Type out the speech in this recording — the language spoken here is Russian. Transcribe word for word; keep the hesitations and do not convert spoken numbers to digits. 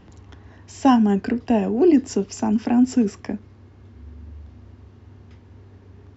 самая крутая улица в сан франциско